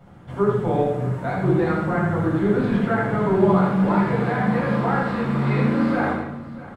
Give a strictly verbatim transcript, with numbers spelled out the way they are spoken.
First pole, that moves down track number two. This is track number one. Black and Jack Dennis Larson in the second.